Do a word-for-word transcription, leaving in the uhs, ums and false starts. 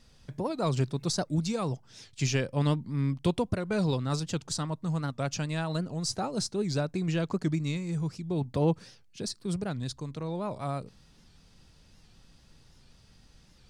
povedal, že toto sa udialo. Čiže ono, m, toto prebehlo na začiatku samotného natáčania, len on stále stojí za tým, že ako keby nie je jeho chybou to, že si tú zbraň neskontroloval a